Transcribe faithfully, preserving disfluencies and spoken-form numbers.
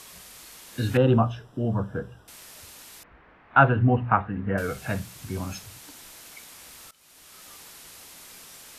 is very much overfoot, as is most pastries there out of tin, to be honest.